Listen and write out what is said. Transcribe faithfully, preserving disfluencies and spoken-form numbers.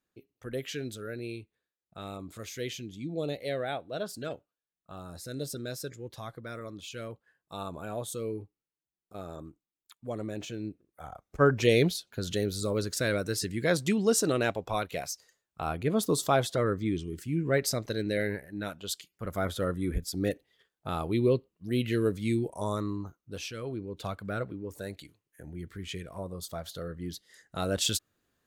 predictions or any um, frustrations you want to air out, let us know. Uh, send us a message. We'll talk about it on the show. Um, I also um, want to mention uh, per James, because James is always excited about this. If you guys do listen on Apple Podcasts, uh, give us those five-star reviews. If you write something in there and not just put a five-star review, hit submit. Uh, we will read your review on the show. We will talk about it. We will thank you. And we appreciate all those five-star reviews. Uh, that's just